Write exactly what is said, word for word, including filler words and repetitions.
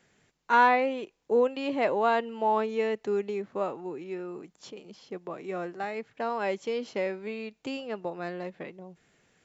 I only had one more year to live what would you change about your life now I change everything about my life right now